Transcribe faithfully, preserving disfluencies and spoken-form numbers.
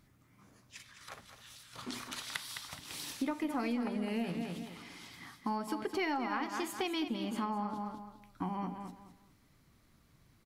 이렇게 저희는 오늘 어, 소프트웨어와 시스템에 대해서 어,